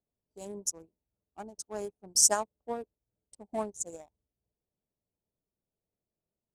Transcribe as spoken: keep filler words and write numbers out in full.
Gamesley, on its way from Southport to Hornsea.